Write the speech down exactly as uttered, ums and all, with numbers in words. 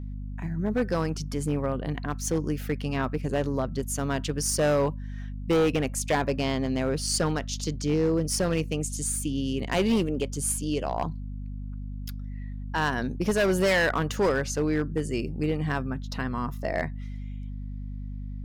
I remember going to Disney World and absolutely freaking out because I loved it so much. It was so big and extravagant, and there was so much to do and so many things to see. I didn't even get to see it all um, because I was there on tour, so we were busy. We didn't have much time off there.